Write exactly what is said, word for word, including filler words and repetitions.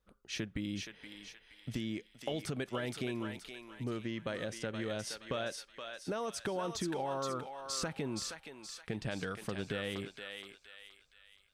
should be, should be the, the ultimate, ultimate ranking, ranking movie by movie S W S. By but, S W S. But now let's go now on let's to go our, on to our second, second contender, contender for the day. For the day.